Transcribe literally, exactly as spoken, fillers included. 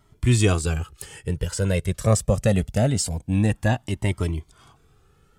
plusieurs heures. Une personne a été transportée à l'hôpital et son état est inconnu.